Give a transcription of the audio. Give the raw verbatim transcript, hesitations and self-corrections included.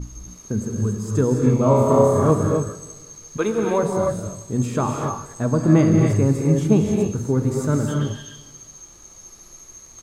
since it would still be well frosted over, but even more so, in shock at what the man who stands in chains before the Son of Man